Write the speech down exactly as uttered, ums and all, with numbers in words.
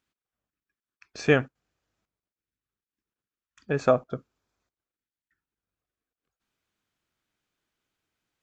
Sì, esatto.